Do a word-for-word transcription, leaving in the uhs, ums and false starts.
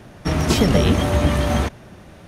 Chile.